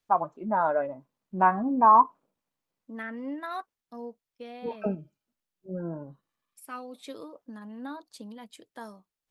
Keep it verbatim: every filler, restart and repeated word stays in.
Đọc bằng chữ N rồi nè. Nắng nót. Nắn nót. Ok. Ừm. Ừm. Sau chữ nắn nót chính là chữ tờ.